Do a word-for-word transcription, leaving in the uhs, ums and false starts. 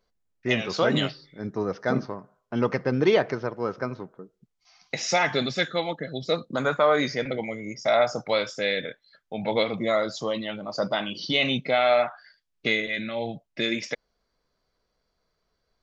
Sí, en en el tus sueño. sueños, en tu descanso, en lo que tendría que ser tu descanso, pues. Exacto, entonces como que justamente estaba diciendo como que quizás se puede ser un poco de rutina del sueño que no sea tan higiénica, que no te diste